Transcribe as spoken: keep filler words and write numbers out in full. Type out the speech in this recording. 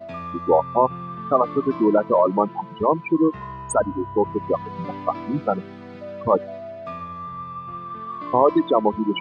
اتفاقها توسط دولت آلمان انجام شد و صلیب سرخ جهانی مستقیم زن کاری. اتحاد جماهیر